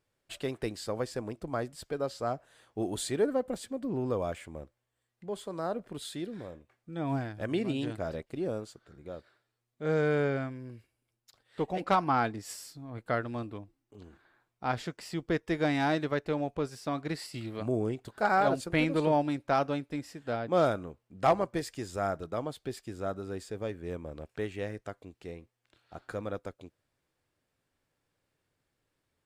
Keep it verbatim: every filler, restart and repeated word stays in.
Acho que a intenção vai ser muito mais despedaçar. O, o Ciro, ele vai pra cima do Lula, eu acho, mano. Bolsonaro pro Ciro, mano. Não, é. É mirim, cara. É criança, tá ligado? Um, tô com é... Camales, o Ricardo mandou. Hum. Acho que se o P T ganhar, ele vai ter uma oposição agressiva. Muito, cara. É um pêndulo aumentado a intensidade. Mano, dá uma pesquisada, dá umas pesquisadas aí, você vai ver, mano. A P G R tá com quem? A Câmara tá com